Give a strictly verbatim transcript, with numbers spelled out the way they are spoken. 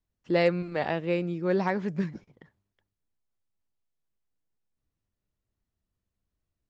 افلام، اغاني، كل حاجه في الدنيا.